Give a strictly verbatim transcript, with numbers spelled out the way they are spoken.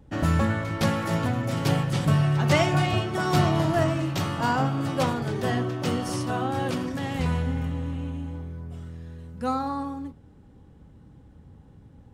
Gone.